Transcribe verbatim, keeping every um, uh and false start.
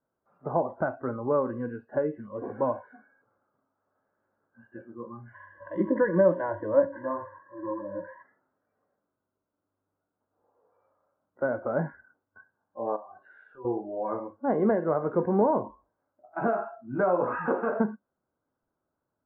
the hottest pepper in the world and you're just taking it like a boss. That's difficult, man. You can drink milk now if you like. No, I'm going with it. Fair play. Oh, it's so warm. Hey, you may as well have a couple more. Uh, no.